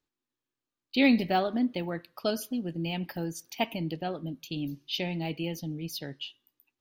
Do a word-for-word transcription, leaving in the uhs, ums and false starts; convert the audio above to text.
During development, they worked closely with Namco's Tekken development team, sharing ideas and research.